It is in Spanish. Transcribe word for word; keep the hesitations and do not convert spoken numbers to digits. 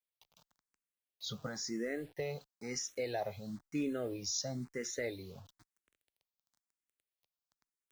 Su presidente es el argentino Vicente Celio.